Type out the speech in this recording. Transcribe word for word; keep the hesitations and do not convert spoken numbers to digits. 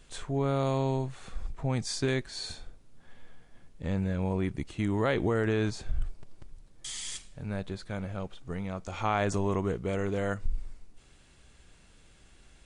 twelve point six, and then we'll leave the Q right where it is, and that just kind of helps bring out the highs a little bit better there.